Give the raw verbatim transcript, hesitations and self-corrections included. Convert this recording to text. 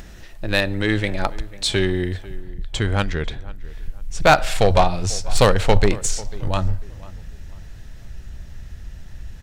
and then moving up to two hundred. It's about four bars, sorry, four beats, one.